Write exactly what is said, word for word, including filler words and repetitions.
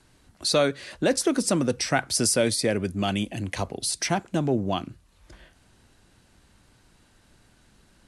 So let's look at some of the traps associated with money and couples. Trap number one.